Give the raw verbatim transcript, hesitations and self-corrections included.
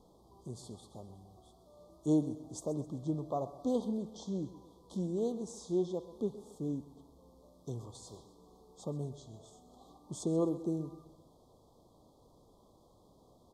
em seus caminhos. Ele está lhe pedindo para permitir que Ele seja perfeito em você. Somente isso. O Senhor tem